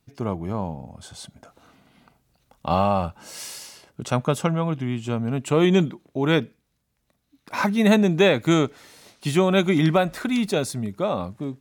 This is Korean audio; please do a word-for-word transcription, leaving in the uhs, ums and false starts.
있더라고요. 썼습니다. 아, 잠깐 설명을 드리자면은 저희는 올해 하긴 했는데 그 기존의 그 일반 트리 있지 않습니까? 그